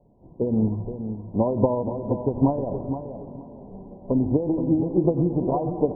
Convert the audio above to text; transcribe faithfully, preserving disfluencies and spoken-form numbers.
in Neubau mit Ismail. Und ich werde Ihnen über diese drei